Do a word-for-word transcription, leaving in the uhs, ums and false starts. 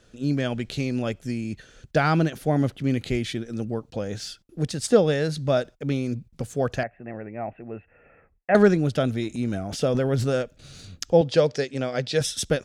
email became like the dominant form of communication in the workplace, which it still is. But I mean, before text and everything else, it was everything was done via email. So there was the old joke that, you know, I just spent